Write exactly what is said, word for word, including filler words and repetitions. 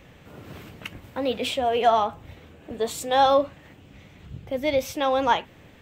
I need to show y'all the snow, because it is snowing like